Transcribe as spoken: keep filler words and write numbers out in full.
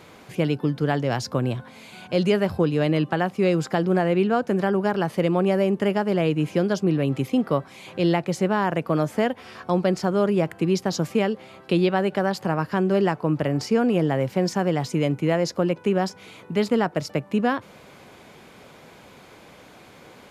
y cultural de Baskonia. El diez de julio, en el Palacio Euskalduna de Bilbao, tendrá lugar la ceremonia de entrega de la edición dos mil veinticinco, en la que se va a reconocer a un pensador y activista social que lleva décadas trabajando en la comprensión y en la defensa de las identidades colectivas desde la perspectiva